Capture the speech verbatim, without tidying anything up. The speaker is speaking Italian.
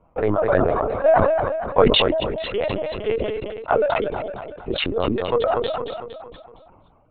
prima poi ci alla